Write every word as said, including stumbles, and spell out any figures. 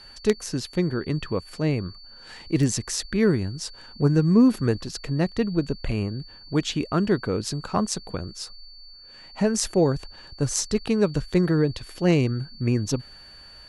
sticks his finger into a flame. It is experience when the movement is connected with the pain which he undergoes in consequence. Henceforth, the sticking of the finger into flame means a